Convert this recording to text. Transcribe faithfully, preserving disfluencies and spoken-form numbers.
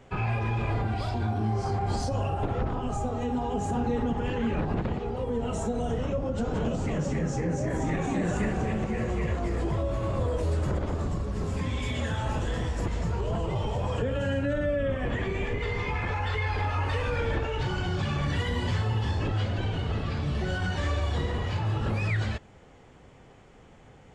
Arena, saliendo medio. No miraste la liga, muchachos. Yes, yes, yes, yes, yes, yes, yes, yes, yes, yes.